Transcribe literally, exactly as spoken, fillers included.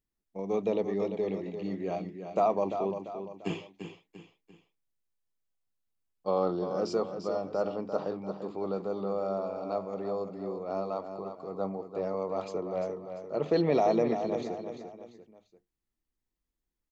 الموضوع ده لا بيودي ولا بيجيب، يعني تعب على الفاضي. اه للأسف بقى، انت عارف انت حلم الطفولة ده اللي هو انا ابقى رياضي وهلعب كرة قدم وبتاع وابقى احسن لاعب، عارف فيلم العالمي في نفسك.